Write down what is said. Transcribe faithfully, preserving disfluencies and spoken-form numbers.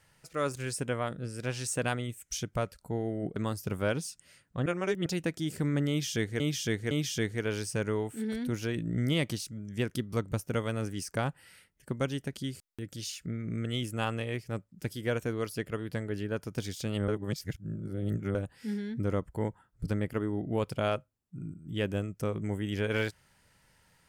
Sprawa z, z reżyserami w przypadku Monsterverse. Oni może mieli takich mniejszych, mniejszych, mniejszych reżyserów, mm-hmm. którzy nie jakieś wielkie blockbusterowe nazwiska, tylko bardziej takich jakichś mniej znanych, no taki Gareth Edwards, jak robił ten Godzilla, to też jeszcze nie miał mm-hmm. dorobku. Potem jak robił Łotra jeden, to mówili, że reżyser